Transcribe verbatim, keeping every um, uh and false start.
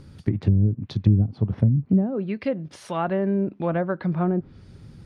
to to do that sort of thing? No, you could slot in whatever component